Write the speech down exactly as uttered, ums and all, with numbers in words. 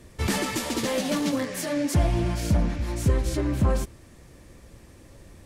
Playing with temptation, searching for